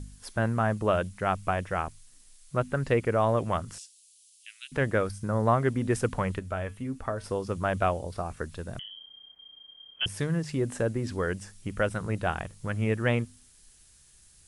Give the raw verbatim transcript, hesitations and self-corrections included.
Spend my blood drop by drop. Let them take it all at once, and let their ghosts no longer be disappointed by a few parcels of my bowels offered to them." As soon as he had said these words, he presently died, when he had reigned